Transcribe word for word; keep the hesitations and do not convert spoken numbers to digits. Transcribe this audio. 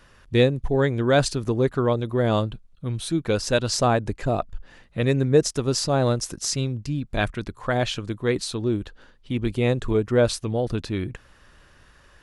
Then, pouring the rest of the liquor on the ground, Umsuka set aside the cup, and in the midst of a silence that seemed deep after the crash of the great salute, he began to address the multitude.